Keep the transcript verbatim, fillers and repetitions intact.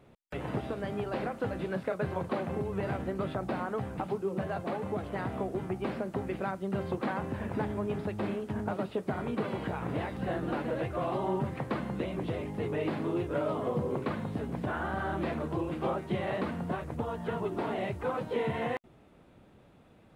Jsem není legrace, takže dneska bez okolků vyrazím do šantánu a budu hledat holku, až nějakou uvidím slnku, vyprázdním do sucha, nakloním se k ní a zašeptám jí do ucha. Jak jsem na tebe kouk, vím, že chci být tvůj brouk, jsem sám jako kůl v botě, tak pojď a buď moje kotě.